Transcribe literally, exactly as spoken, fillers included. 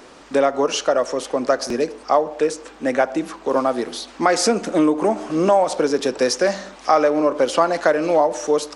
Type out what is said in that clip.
de la Gorj, care au fost contacti direct, au test negativ coronavirus. Mai sunt în lucru nouăsprezece teste ale unor persoane care nu au fost